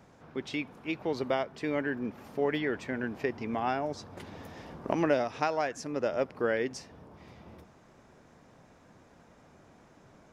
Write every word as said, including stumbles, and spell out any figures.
which e equals about two hundred forty or two hundred fifty miles. I'm going to highlight some of the upgrades.